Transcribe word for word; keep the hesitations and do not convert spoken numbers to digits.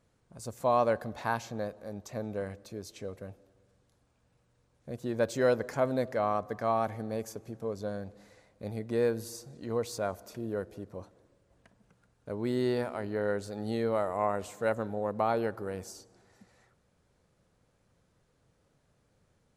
as a father compassionate and tender to his children. Thank you that you are the covenant God, the God who makes a people his own and who gives yourself to your people. That we are yours and you are ours forevermore by your grace.